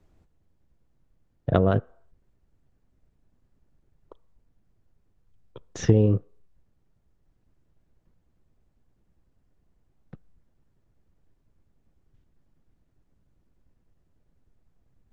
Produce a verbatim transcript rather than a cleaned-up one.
Ela, sim,